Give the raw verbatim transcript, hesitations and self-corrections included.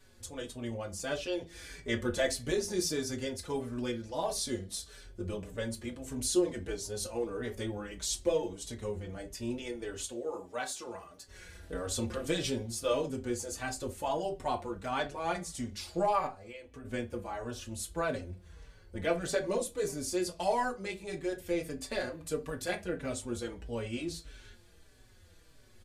twenty twenty-one session. It protects businesses against COVID-related lawsuits. The bill prevents people from suing a business owner if they were exposed to COVID nineteen in their store or restaurant. There are some provisions, though. The business has to follow proper guidelines to try and prevent the virus from spreading. The governor said most businesses are making a good faith attempt to protect their customers and employees.